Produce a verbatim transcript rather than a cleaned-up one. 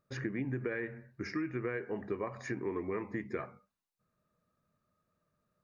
fleske wyn derby beslute wy om te wachtsjen oan in moandeitejûn ta.